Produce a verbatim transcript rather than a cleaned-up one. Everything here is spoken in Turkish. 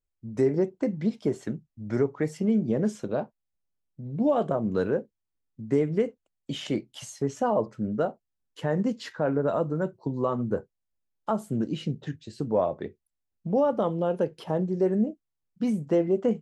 Devlette bir kesim bürokrasinin yanı sıra bu adamları devlet işi kisvesi altında kendi çıkarları adına kullandı. Aslında işin Türkçesi bu abi. Bu adamlar da kendilerini biz devlete